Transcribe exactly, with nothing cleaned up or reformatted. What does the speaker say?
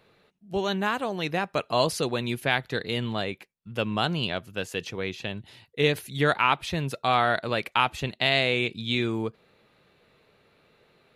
Well, and not only that, but also when you factor in like the money of the situation, if your options are like option A, you